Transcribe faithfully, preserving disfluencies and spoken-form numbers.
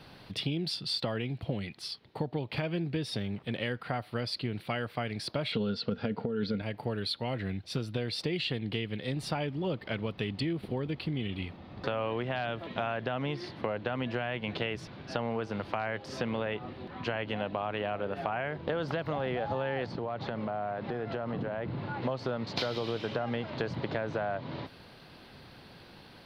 Team's starting points. Corporal Kevin Bissing, an aircraft rescue and firefighting specialist with headquarters in Headquarters Squadron, says their station gave an inside look at what they do for the community. So we have uh, dummies for a dummy drag in case someone was in a fire to simulate dragging a body out of the fire. It was definitely hilarious to watch them uh, do the dummy drag. Most of them struggled with the dummy just because uh,